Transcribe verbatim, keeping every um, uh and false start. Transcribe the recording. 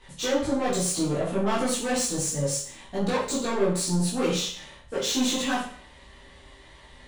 gentle modesty of her mother's restlessness, and Doctor Donaldson's wish that she should have